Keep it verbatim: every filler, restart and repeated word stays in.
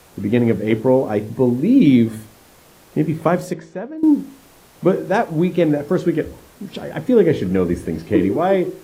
the beginning of April, I believe, maybe five, six, seven. But that weekend, that first weekend, I feel like I should know these things, Katie. Why?